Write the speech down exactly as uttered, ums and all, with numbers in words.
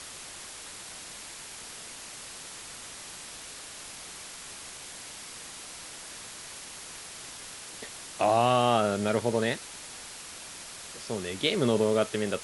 あー、なるほどね。そうね、ゲームの動画って面だと